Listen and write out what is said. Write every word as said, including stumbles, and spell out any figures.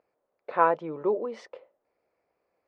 kardiologisk